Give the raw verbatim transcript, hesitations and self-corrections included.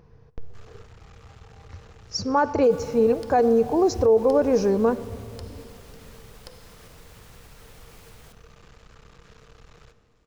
смотреть фильм каникулы строгого режима.